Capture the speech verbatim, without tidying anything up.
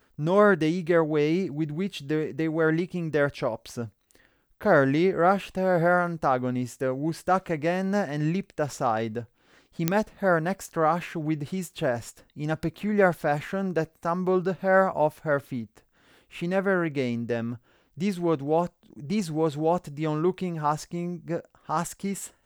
nor the eager way with which the, they were licking their chops. Curly rushed at her antagonist, who stuck again and leaped aside. He met her next rush with his chest, in a peculiar fashion that tumbled her off her feet. She never regained them. This was what, this was what the onlooking husking, huskies